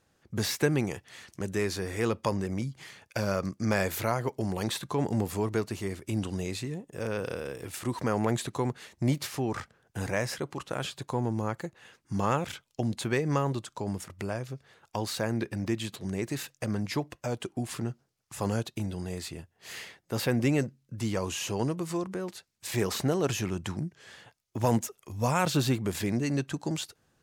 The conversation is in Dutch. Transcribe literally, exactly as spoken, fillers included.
bestemmingen met deze hele pandemie uh, mij vragen om langs te komen. Om een voorbeeld te geven, Indonesië uh, vroeg mij om langs te komen. Niet voor een reisreportage te komen maken, maar om twee maanden te komen verblijven als zijnde een digital native en mijn job uit te oefenen vanuit Indonesië. Dat zijn dingen die jouw zonen bijvoorbeeld veel sneller zullen doen, want waar ze zich bevinden in de toekomst